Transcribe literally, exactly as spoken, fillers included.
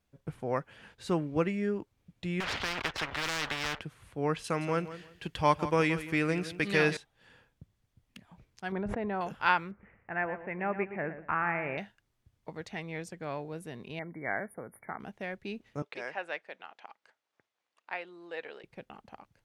before. So what do you do you think it's a good idea to force someone to talk about your feelings? Because I'm going to say no. Um, and I will say no because I, over ten years ago, was in E M D R, so it's trauma therapy, okay. because I could not talk. I literally could not talk.